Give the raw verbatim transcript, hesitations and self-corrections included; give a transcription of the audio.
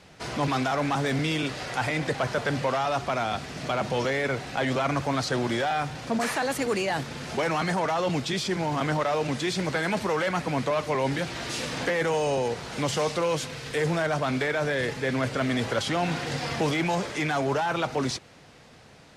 Nos mandaron más de mil agentes para esta temporada para, para poder ayudarnos con la seguridad. ¿Cómo está la seguridad? Bueno, ha mejorado muchísimo, ha mejorado muchísimo. Tenemos problemas como en toda Colombia, pero nosotros, es una de las banderas de, de nuestra administración, pudimos inaugurar la policía.